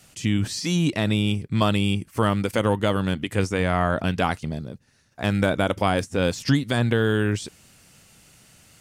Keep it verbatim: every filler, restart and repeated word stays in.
to see any money from the federal government because they are undocumented. And that, that applies to street vendors,